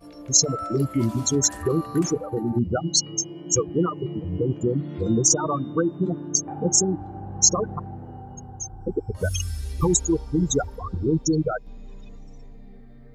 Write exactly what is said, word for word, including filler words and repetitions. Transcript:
Some LinkedIn users don't visit other leading job sites, so if you're not looking at LinkedIn, you'll miss out on great candidates. Let's say, start make a profession. Post your free job on LinkedIn dot com.